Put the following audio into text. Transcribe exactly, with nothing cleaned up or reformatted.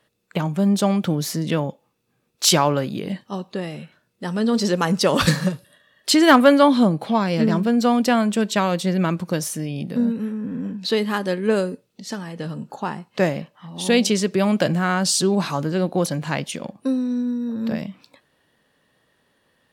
两分钟吐司就焦了耶。哦，对，两分钟其实蛮久的。其实两分钟很快耶，两、嗯、分钟这样就焦了，其实蛮不可思议的。嗯嗯嗯，所以它的热上来的很快。对、哦、所以其实不用等它食物好的这个过程太久。嗯，对。